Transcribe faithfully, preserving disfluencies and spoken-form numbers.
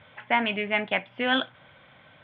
Ça, mes deuxièmes capsules.